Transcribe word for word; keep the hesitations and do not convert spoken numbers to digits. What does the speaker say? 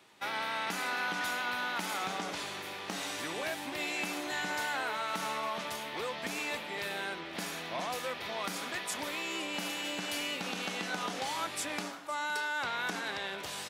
You're with me now. We'll be again. Other points in between. I want to find